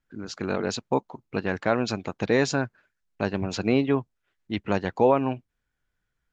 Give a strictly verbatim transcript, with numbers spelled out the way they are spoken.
las que le hablé hace poco, Playa del Carmen, Santa Teresa, Playa Manzanillo y Playa Cóbano.